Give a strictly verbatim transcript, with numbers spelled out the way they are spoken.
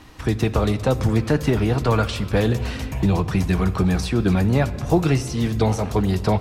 prêtés par l'État pouvaient atterrir dans l'archipel. Une reprise des vols commerciaux de manière progressive dans un premier temps